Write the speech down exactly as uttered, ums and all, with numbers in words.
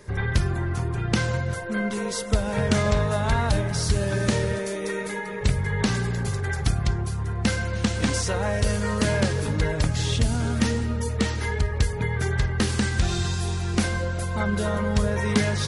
Despite all I say, inside and recollection, I'm done with yesterday.